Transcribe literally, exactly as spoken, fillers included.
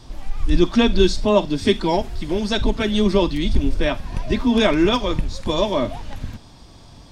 et le club de sport de Fécamp qui vont vous accompagner aujourd'hui, qui vont faire découvrir leur sport.